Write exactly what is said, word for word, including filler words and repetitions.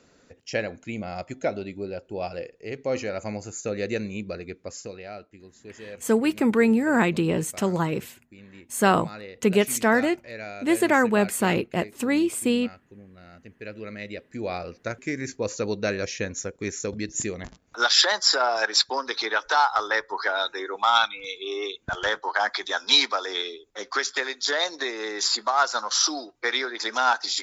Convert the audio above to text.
c'era un clima più caldo di quello attuale, e poi c'è la famosa storia di Annibale che passò le Alpi col suo esercito. So we can bring your ideas to life. So, to get started, visit our website at three C. Con una temperatura media più alta. Che risposta può dare la scienza a questa obiezione? La scienza risponde che in realtà all'epoca dei Romani e all'epoca anche di Annibale, e queste leggende si basano su periodi climatici